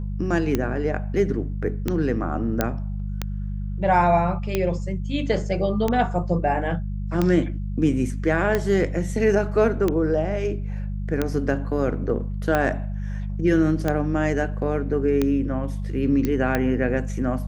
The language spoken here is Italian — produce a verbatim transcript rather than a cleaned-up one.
ma l'Italia le truppe non le manda. Brava, anche io l'ho sentita e secondo me ha fatto bene. A me mi dispiace essere d'accordo con lei, però sono d'accordo, cioè io non sarò mai d'accordo che i nostri militari, i ragazzi nostri